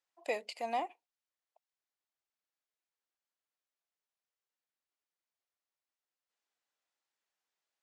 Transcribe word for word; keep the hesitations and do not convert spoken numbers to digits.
Terapêutica, né?